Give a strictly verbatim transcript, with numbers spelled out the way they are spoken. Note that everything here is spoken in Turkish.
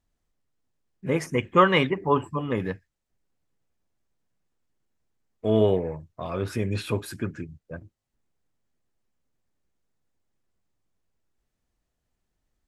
Ne? Sektör neydi? Pozisyon neydi? Oo, abi senin iş çok sıkıntıydı. Yani.